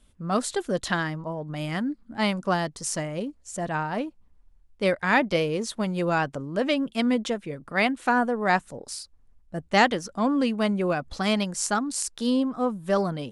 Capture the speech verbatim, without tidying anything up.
"Most of the time, old man, I am glad to say," said I. "There are days when you are the living image of your grandfather Raffles, but that is only when you are planning some scheme of villainy.